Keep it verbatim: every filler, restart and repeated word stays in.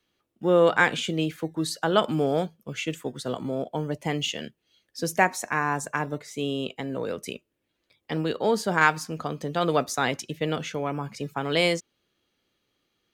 will actually focus a lot more, or should focus a lot more, on retention. So steps as advocacy and loyalty. And we also have some content on the website if you're not sure what a marketing funnel is.